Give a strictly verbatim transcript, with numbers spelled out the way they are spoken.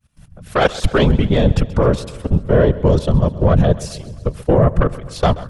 A fresh spring began to burst from the very bosom of what had seemed before a perfect summer.